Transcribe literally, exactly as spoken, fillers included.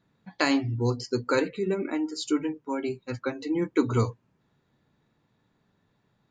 time, both the curriculum and the student body have continued to grow.